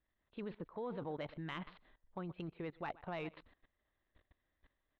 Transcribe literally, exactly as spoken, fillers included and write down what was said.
He was the cause of all this mess, pointing to his wet clothes.